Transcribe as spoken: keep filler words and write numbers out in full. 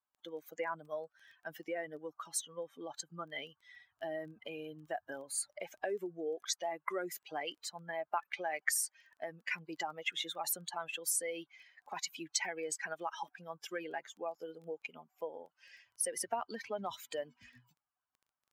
for the animal and for the owner will cost an awful lot of money um, in vet bills. If overwalked, their growth plate on their back legs um, can be damaged, which is why sometimes you'll see quite a few terriers kind of like hopping on three legs rather than walking on four. So it's about little and often.